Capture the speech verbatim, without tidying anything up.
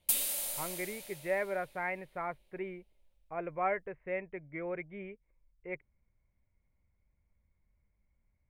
हंगरीक जैव रसायन Shastri Albert Saint ग्योर्गी